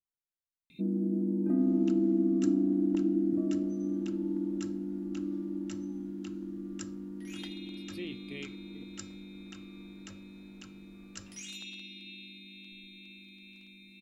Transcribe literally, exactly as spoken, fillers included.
Sí, que...